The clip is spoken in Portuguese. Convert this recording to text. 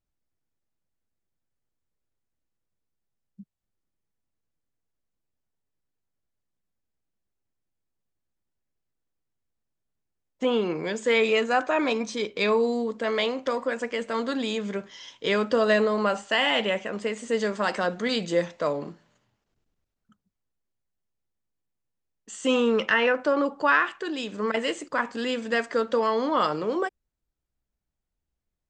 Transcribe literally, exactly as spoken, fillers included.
Sim, eu sei exatamente. Eu também tô com essa questão do livro. Eu tô lendo uma série, que eu não sei se você já ouviu falar, aquela Bridgerton. Sim, aí eu tô no quarto livro, mas esse quarto livro deve que eu tô há um ano. Uma...